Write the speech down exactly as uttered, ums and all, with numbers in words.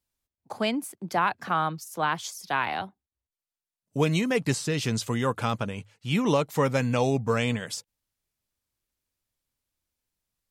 quince.com slash style. When you make decisions for your company, you look for the no-brainers.